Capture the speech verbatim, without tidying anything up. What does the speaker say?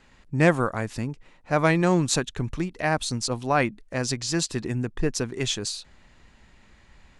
Never, I think, have I known such complete absence of light as existed in the pits of Ischus.